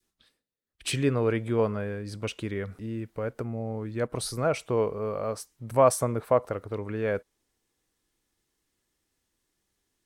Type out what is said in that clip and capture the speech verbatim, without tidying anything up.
пчелиного региона из Башкирии. И поэтому я просто знаю, что два основных фактора, которые влияют